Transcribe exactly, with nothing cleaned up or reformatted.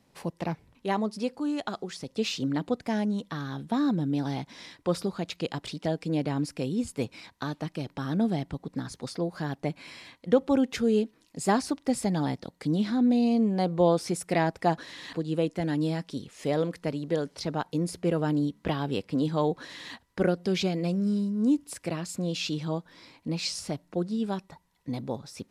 fotra. Já moc děkuji a už se těším na potkání a vám, milé posluchačky a přítelkyně dámské jízdy a také pánové, pokud nás posloucháte, doporučuji, zásobte se na léto knihami nebo si zkrátka podívejte na nějaký film, který byl třeba inspirovaný právě knihou, protože není nic krásnějšího, než se podívat nebo si